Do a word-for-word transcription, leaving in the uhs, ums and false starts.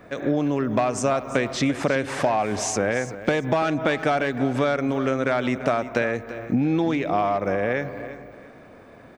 unul bazat pe cifre false, pe bani pe care guvernul în realitate nu-i are,